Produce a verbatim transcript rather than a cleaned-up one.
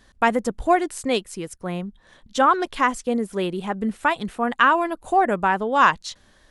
"By the deported snakes," he exclaimed, "John McCaskill and his lady have been frightened for an hour and a quarter by the watch."